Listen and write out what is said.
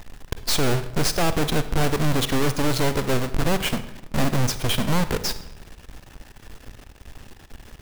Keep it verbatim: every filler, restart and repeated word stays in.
Sir, the stoppage of private industry is the result of overproduction and insufficient markets.